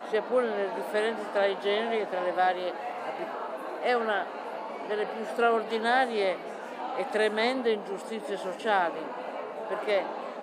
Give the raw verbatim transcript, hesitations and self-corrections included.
Sia pure nelle differenze tra i generi e tra le varie, è una delle più straordinarie e tremende ingiustizie sociali, perché